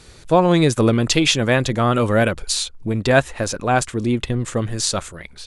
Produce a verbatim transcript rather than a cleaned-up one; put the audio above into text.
Following is the lamentation of Antigone over Oedipus, when death has at last relieved him from his sufferings.